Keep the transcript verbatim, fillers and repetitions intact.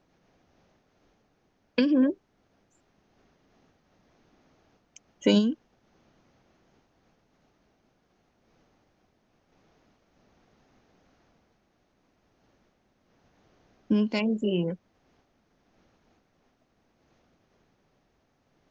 Uhum. Sim. Entendi.